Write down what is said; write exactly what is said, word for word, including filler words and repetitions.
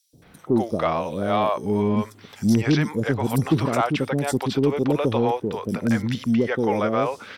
koukal. Já uh, měřím jako hodnotu hráčů tak nějak pocitově podle toho, to, ten M V P jako level,